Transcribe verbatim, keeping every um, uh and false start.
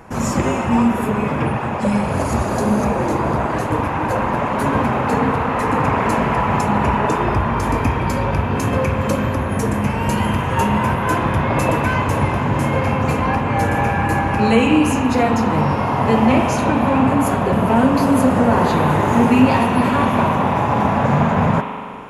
Ladies and gentlemen, the next performance of the Fountains of Pleasure will be at the half hour.